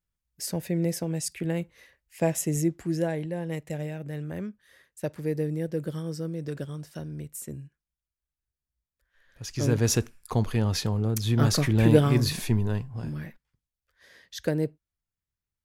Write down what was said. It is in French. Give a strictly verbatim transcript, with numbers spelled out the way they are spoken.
son féminin, son masculin, faire ces épousailles-là à l'intérieur d'elle-même, ça pouvait devenir de grands hommes et de grandes femmes médecines. Parce qu'ils Donc, avaient cette compréhension-là du masculin et du féminin. Ouais. Ouais. Je connais